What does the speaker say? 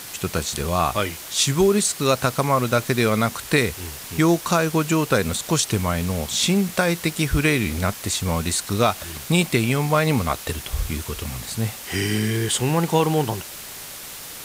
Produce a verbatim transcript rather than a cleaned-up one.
人たちでは、はい、死亡リスクが高まるだけではなくて、うん、要介護状態の少し手前の身体的フレイルになってしまうリスクが にてんよんばいにもなっているということなんですね。へえ、そんなに変わるもんなんだ。